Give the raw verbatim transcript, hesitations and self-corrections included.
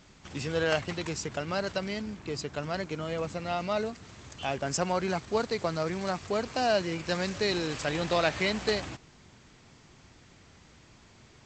diciéndole a la gente que se calmara también, que se calmara, que no iba a pasar nada malo. Alcanzamos a abrir las puertas y cuando abrimos las puertas directamente salieron toda la gente.